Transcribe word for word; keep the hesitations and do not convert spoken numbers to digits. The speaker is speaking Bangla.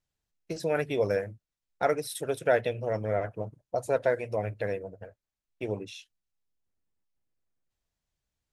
কিছু মানে কি বলে, আরো কিছু ছোট ছোট আইটেম ধর আমরা রাখলাম, পাঁচ হাজার টাকা কিন্তু অনেক টাকাই মনে হয়। কি বলিস?